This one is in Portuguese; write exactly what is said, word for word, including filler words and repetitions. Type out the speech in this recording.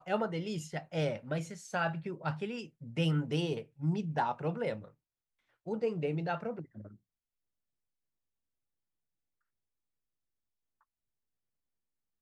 É uma delícia? É, mas você sabe que o- aquele dendê me dá problema. O dendê me dá problema.